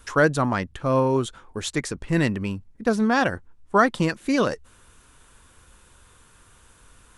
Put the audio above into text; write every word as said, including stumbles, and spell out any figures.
treads on my toes, or sticks a pin into me, it doesn't matter, for I can't feel it.